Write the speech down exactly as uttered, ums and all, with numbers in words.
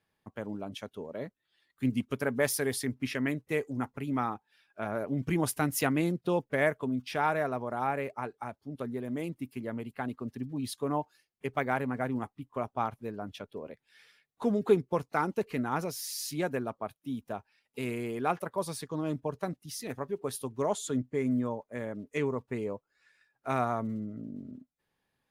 per un lanciatore, quindi potrebbe essere semplicemente una prima, uh, un primo stanziamento per cominciare a lavorare al, appunto agli elementi che gli americani contribuiscono e pagare magari una piccola parte del lanciatore. Comunque è importante che NASA sia della partita, e l'altra cosa secondo me importantissima è proprio questo grosso impegno eh, europeo. Um,